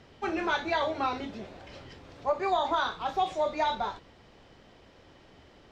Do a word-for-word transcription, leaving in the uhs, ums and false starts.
Ni ma dia wo ma mi di. Obi wo ho a asofo bi aba.